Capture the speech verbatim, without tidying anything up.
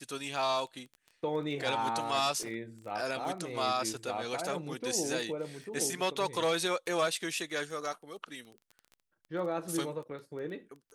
de Tony Hawk. Tony que era Hawk, muito massa. Era muito massa exatamente. Também. Eu gostava muito, muito desses louco, aí. Muito esse de motocross eu, eu acho que eu cheguei a jogar com meu primo. Jogasse de motocross com ele?